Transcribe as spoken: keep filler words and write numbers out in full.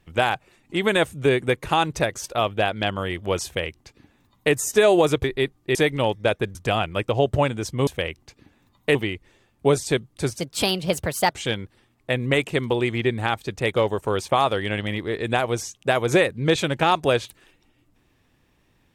that, even if the, the context of that memory was faked, it still was a it, it signaled that it's done. Like the whole point of this movie, faked movie, was to, to to change his perception and make him believe he didn't have to take over for his father. You know what I mean? And that was that was it. Mission accomplished.